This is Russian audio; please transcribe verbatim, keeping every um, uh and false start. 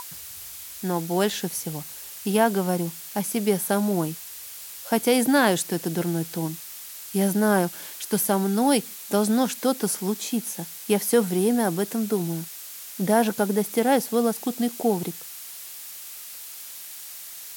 Но больше всего я говорю о себе самой. Хотя и знаю, что это дурной тон. Я знаю, что со мной должно что-то случиться. Я все время об этом думаю. Даже когда стираю свой лоскутный коврик.